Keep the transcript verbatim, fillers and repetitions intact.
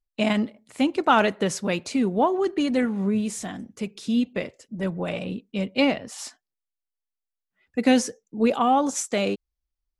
And think about it this way too. What would be the reason to keep it the way it is? Because we all stay